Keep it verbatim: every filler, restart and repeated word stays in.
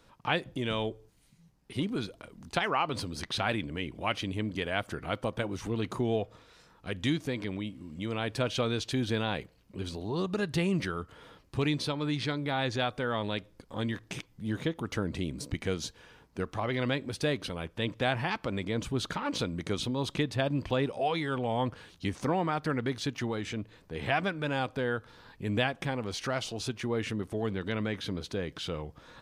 I, you know, he was Ty Robinson was exciting to me watching him get after it. I thought that was really cool. I do think, and we, you and I touched on this Tuesday night, there's a little bit of danger putting some of these young guys out there on like on your your kick return teams because they're probably going to make mistakes, and I think that happened against Wisconsin because some of those kids hadn't played all year long. You throw them out there in a big situation. They haven't been out there in that kind of a stressful situation before, and they're going to make some mistakes. So